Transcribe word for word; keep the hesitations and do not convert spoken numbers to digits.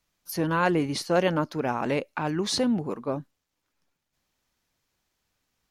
Nazionale di Storia Naturale a Lussemburgo.